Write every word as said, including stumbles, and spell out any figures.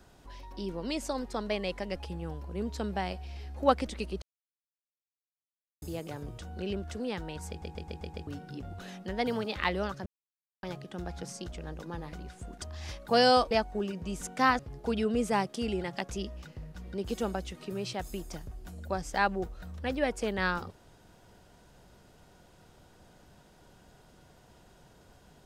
Hivyo mimi sio mtu ambaye naikaga kinyongo. Ni mtu ambaye huwa kitu kikitambiaga mtu. Nilimtumia message kuijibu. Nadhani mwenye aliona kufanya kitu ambacho sicho na ndio maana alifuta. Kwa hiyo ya kulidiscuss, kujiumiza akili na kati ni kitu ambacho kimeshapita, kwa sababu unajua tena